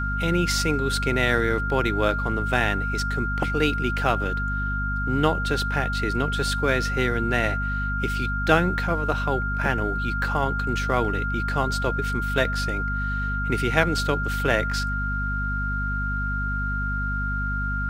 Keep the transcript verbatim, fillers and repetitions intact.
any single skin area of bodywork on the van is completely covered, not just patches, not just squares here and there. If you don't cover the whole panel, you can't control it, you can't stop it from flexing. And if you haven't stopped the flex,